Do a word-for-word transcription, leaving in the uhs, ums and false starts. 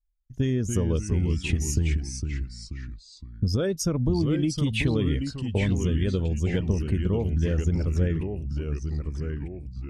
Ты золотые часы. Зайцер был Зайцер великий был человек. Великий Он человек. заведовал заготовкой дров для замерзающих.